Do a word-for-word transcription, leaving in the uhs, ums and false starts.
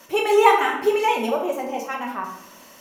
พี่ไม่เรียกนะพี่ไม่เรียกอย่างนี้ว่า presentation นะคะ